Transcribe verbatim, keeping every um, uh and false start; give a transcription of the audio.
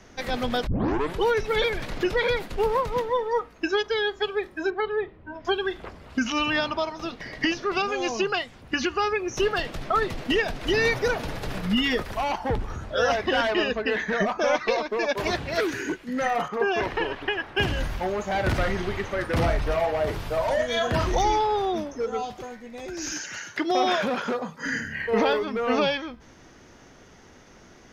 I got no metal. Oh, he's right here! He's right here! Oh, he's right there in front of me! He's in front of me! He's in front of me! He's literally on the bottom of the... He's reviving no. his teammate! He's reviving his teammate! Hurry! Yeah! Yeah! Yeah! Get him! Yeah! Oh! I died, motherfucker! No! Almost had it, bro. He's weakest fight. They're white. They're all white. They're all white. Oh! They're all throwing grenades. Come on! Revive him! Oh, no. Revive him!